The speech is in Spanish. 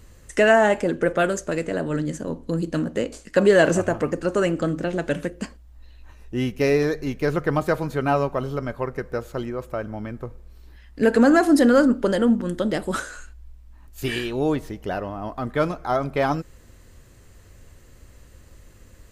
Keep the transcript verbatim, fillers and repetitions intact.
Cada que preparo espagueti a la boloñesa o con jitomate, cambio la receta Ajá. porque trato de encontrar la perfecta. ¿Y qué, ¿Y qué es lo que más te ha funcionado? ¿Cuál es la mejor que te ha salido hasta el momento? Lo que más me ha funcionado es poner un montón de ajo. Sí, uy, sí, claro. Aunque, aunque